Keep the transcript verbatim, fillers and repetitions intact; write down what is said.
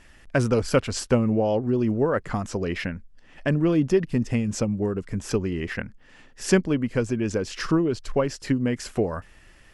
as though such a stone wall really were a consolation, and really did contain some word of conciliation, simply because it is as true as twice two makes four.